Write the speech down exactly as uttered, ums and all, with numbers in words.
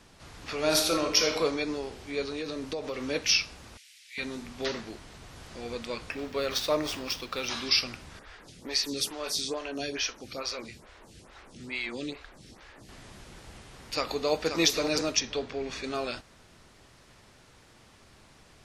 Prvenstveno očekujem jednu, jedan, jedan dobar meč, jednu borbu ova dva kluba, jer stvarno smo, što kaže Dušan, mislim da smo ove sezone najviše pokazali mi i oni. Tako da opet ništa ne znači to polufinale.